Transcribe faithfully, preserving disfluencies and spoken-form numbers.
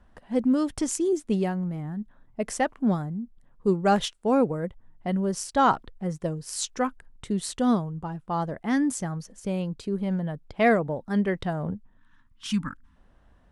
had moved to seize the young man, except one, who rushed forward and was stopped as though struck to stone by Father Anselm's saying to him in a terrible undertone, "Hubert,